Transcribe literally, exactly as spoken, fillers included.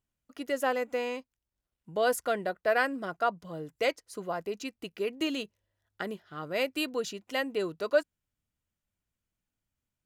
कितें जालें तें? बस कंडक्टरान म्हाका भलतेच सुवातेची तिकेट दिली आनी हांवेंय ती बशींतल्यान देंवतकच